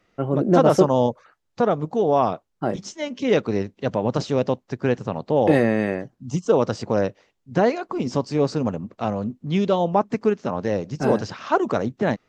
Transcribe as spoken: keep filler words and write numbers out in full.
なるほど。まあ、ただその、ただ向こうは、いちねん契約でやっぱ私を雇ってくれてたのと、えー、実は私これ、大学院卒業するまで、あの、入団を待ってくれてたので、実は私、春から行ってない。